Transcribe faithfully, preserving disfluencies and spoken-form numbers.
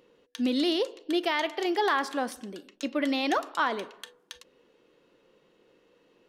Milli నీ character ఇంకా లాస్ట్లో వస్తుంది. ఇప్పుడు నేను ఆలివ్.